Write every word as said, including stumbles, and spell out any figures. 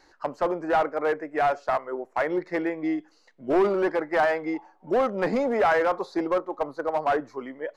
हम सब इंतजार कर रहे थे कि आज शाम में वो फाइनल खेलेंगी, गोल्ड लेकर के आएंगी। गोल्ड नहीं भी आएगा तो सिल्वर तो कम से कम हमारी झोली में